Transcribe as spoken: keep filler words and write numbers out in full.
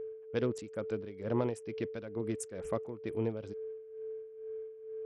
vedoucí katedry germanistiky Pedagogické fakulty Univerzity